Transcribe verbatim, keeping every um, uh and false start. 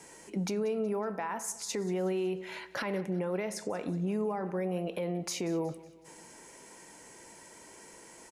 Doing your best to really kind of notice what you are bringing into